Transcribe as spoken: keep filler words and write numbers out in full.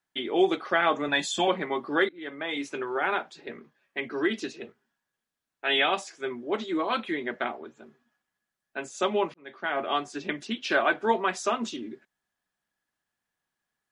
All the crowd, when they saw him, were greatly amazed and ran up to him and greeted him. And he asked them, "What are you arguing about with them?" And someone from the crowd answered him, "Teacher, I brought my son to you,